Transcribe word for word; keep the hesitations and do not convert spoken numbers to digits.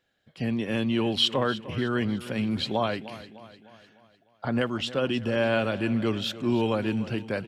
Can, and you'll start hearing things like, I never studied that, I didn't go to school, I didn't take that